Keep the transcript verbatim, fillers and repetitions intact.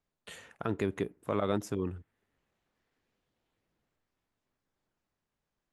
Anche perché fa la canzone.